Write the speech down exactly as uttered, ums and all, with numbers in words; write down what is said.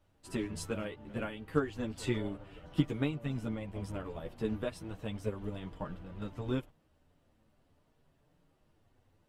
students that I that I encourage them to keep the main things the main things in their life, to invest in the things that are really important to them, to live